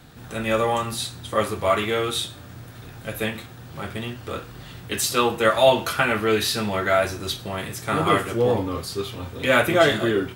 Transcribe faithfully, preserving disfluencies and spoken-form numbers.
than the other ones as far as the body goes, I think, in my opinion, but it's still, they're all kind of really similar guys at this point. It's kind of hard to pull. Floral notes, this one, I think. Yeah, I think I, weird.